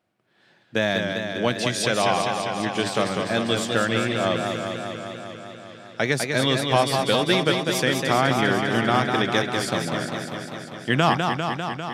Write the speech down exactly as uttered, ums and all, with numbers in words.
then, then once you set off, you're just on an endless journey of, I guess, I guess endless possibility, but at the same time, you're, you're not going to get to somewhere. You're not. You're not. You're not.